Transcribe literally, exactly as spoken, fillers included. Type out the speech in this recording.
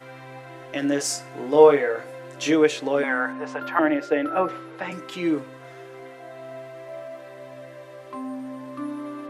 And this lawyer, Jewish lawyer, this attorney is saying, oh, thank you.